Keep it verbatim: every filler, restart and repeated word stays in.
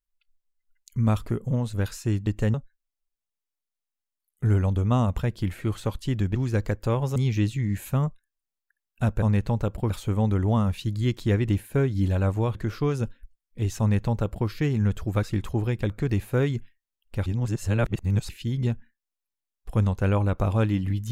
Marc onze, verset détaillant. Le lendemain, après qu'ils furent sortis de douze à quatorze, Jésus eut faim. En étant approché, percevant de loin un figuier qui avait des feuilles, il alla voir quelque chose, et s'en étant approché, il ne trouva s'il trouverait quelque des feuilles, car sinon c'est celle-là des figues. Prenant alors la parole, il lui dit